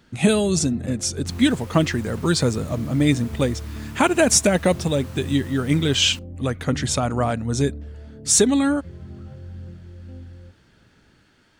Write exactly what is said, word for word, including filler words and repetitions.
hills, and it's it's beautiful country there. Bruce has an amazing place. How did that stack up to like the, your, your English like countryside riding? Was it similar?